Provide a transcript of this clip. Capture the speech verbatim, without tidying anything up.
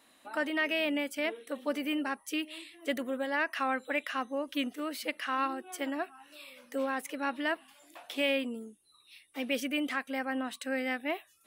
কদিন আগে এনেছে, তো প্রতিদিন ভাবছি যে দুপুরবেলা খাওয়ার পরে খাবো, কিন্তু সে খাওয়া হচ্ছে না। তো আজকে ভাবলাম খেয়েই নিই, তাই বেশি দিন থাকলে আবার নষ্ট হয়ে যাবে।